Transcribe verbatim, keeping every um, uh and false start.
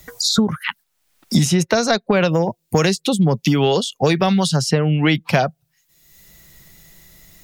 surjan. Y si estás de acuerdo, por estos motivos, hoy vamos a hacer un recap